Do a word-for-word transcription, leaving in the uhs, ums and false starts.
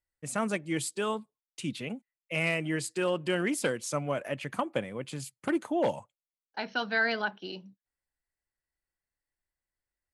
it sounds like you're still teaching and you're still doing research somewhat at your company, which is pretty cool. I feel very lucky.